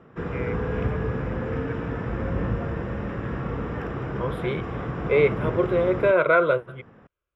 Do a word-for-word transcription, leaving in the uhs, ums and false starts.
No, sí. Eh, estas oportunidades hay que agarrarlas.